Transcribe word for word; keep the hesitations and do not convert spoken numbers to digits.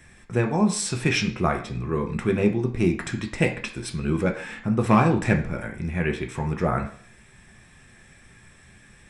There was sufficient light in the room to enable the pig to detect this manoeuvre and the vile temper inherited from the drown.